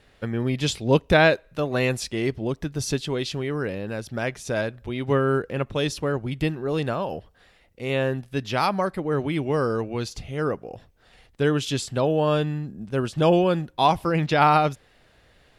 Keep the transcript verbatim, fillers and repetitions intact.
I mean, we just looked at the landscape, looked at the situation we were in. As Meg said, we were in a place where we didn't really know. And the job market where we were was terrible. There was just no one, there was no one offering jobs.